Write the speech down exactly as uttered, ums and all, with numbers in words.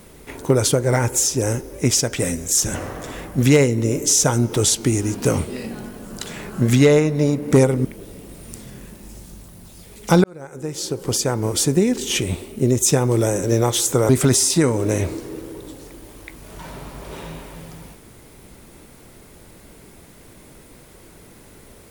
con la sua grazia e sapienza. Vieni, Santo Spirito, vieni per me. Allora adesso possiamo sederci, iniziamo la, la nostra riflessione.